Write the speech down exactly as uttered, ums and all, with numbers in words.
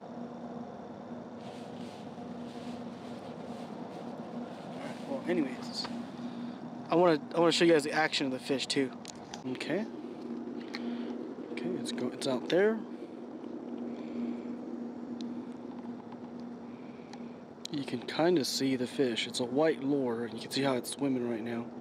Alright, well anyways, I wanna I wanna show you guys the action of the fish too. Okay. Okay, it's go it's out there. You can kind of see the fish. It's a white lure, and you can see how it's swimming right now.